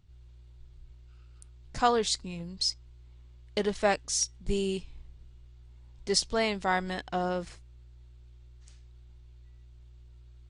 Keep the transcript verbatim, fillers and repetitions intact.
color schemes, it affects the display environment of